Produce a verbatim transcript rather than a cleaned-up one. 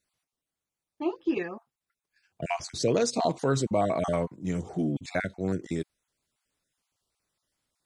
Thank you. Awesome. So let's talk first about, uh, you know, who Jacqueline is.